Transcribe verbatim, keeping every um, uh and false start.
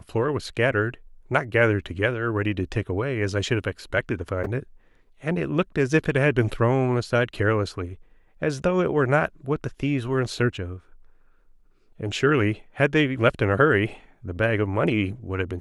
floor was scattered, not gathered together, ready to take away as I should have expected to find it, and it looked as if it had been thrown aside carelessly, as though it were not what the thieves were in search of. And surely, had they left in a hurry, the bag of money would have been